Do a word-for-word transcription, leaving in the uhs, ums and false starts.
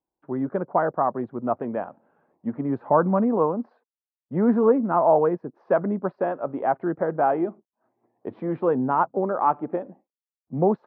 where you can acquire properties with nothing down. You can use hard money loans. Usually, not always, it's seventy percent of the after repaired value. It's usually not owner occupant. Most